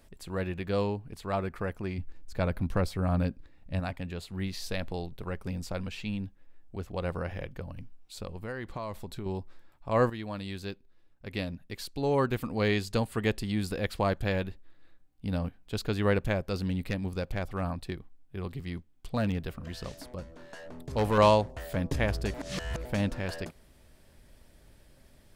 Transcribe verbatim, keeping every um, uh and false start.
It's ready to go. It's routed correctly. It's got a compressor on it, and I can just resample directly inside Maschine with whatever I had going. So very powerful tool, however you want to use it. Again, explore different ways. Don't forget to use the X Y pad. You know, just because you write a path doesn't mean you can't move that path around too. It'll give you plenty of different results. But overall, fantastic, fantastic.